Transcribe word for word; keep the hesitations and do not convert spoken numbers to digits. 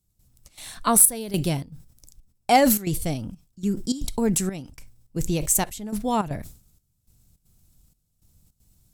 I'll say it again. Everything you eat or drink, with the exception of water,